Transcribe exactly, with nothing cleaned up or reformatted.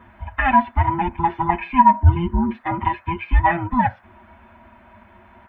Ara es permet la selecció de polígons amb restricció d'angles.